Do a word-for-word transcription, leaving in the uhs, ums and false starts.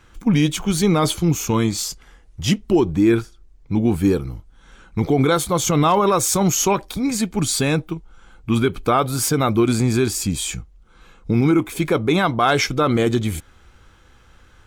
políticos e nas funções de poder no governo. No Congresso Nacional, elas são só quinze por cento dos deputados e senadores em exercício, um número que fica bem abaixo da média de